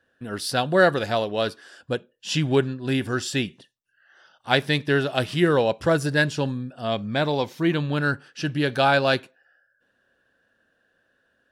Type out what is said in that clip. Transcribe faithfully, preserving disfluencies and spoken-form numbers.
or some, wherever the hell it was, but she wouldn't leave her seat. I think there's a hero, a presidential uh, Medal of Freedom winner should be a guy like